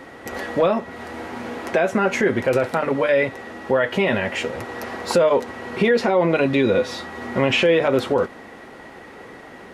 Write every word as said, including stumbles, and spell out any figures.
Well, that's not true, because I found a way where I can actually. So here's how I'm going to do this. I'm going to show you how this works.